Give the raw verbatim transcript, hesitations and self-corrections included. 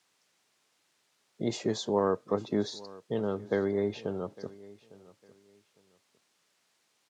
Issues were produced in a variation of the